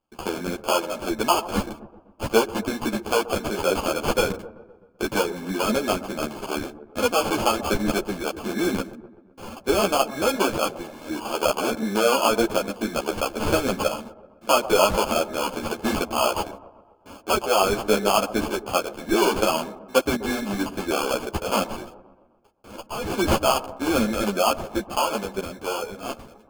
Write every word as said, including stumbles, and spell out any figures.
It's probably the market. So we do the token to those kind of states. It's in nineteen ninety-three, and about the time taking the European Union. There are not numbers of these, however, no other country members of the Schengen zone, but they also have no distribution policy. Likewise, they're not officially part of the Eurozone, but they do use the euro as a currency. I should stop doing and not the parliament and uh,